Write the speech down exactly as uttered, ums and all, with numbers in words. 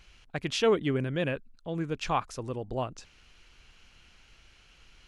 I could show it you in a minute, only the chalk's a little blunt.